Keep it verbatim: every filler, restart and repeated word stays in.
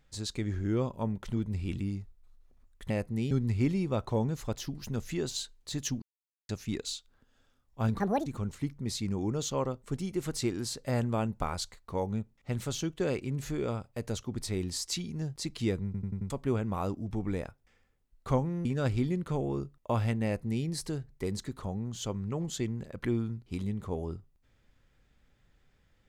så skal vi høre om Knud den Hellige. Knud den Hellige var konge fra tusind og firs til tusind og firs, og han kom hurtigt i konflikt med sine undersåtter, fordi det fortælles, at han var en barsk konge. Han forsøgte at indføre, at der skulle betales tiende til kirken, for blev han meget upopulær. Kongen ligner helgenkåret, og han er den eneste danske konge, som nogensinde er blevet helgenkåret.